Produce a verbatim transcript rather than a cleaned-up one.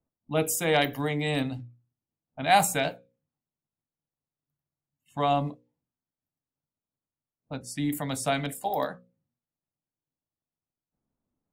let's say I bring in an asset from, let's see, from assignment four.